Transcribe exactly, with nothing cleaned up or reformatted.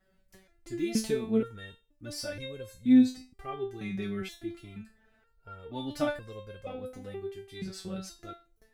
To these two, it would have meant Messiah. He would have used, probably they were speaking, uh, well, we'll talk a little bit about what the language of Jesus was, but